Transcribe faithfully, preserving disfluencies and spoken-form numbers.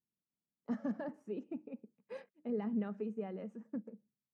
Sí, en las no oficiales.